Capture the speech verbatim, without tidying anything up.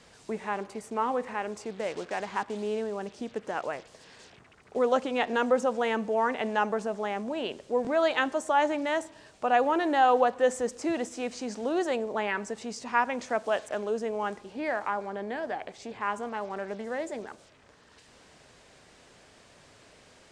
We've had them too small, we've had them too big. We've got a happy medium, we want to keep it that way. We're looking at numbers of lamb born and numbers of lamb weaned. We're really emphasizing this, but I want to know what this is too to see if she's losing lambs. If she's having triplets and losing one to here, I want to know that. If she has them, I want her to be raising them.